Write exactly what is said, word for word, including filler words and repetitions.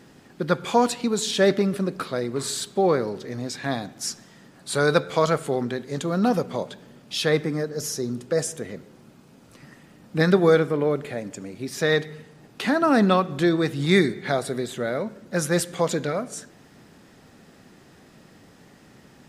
But the pot he was shaping from the clay was spoiled in his hands. So the potter formed it into another pot, shaping it as seemed best to him. Then the word of the Lord came to me. He said, "Can I not do with you, house of Israel, as this potter does?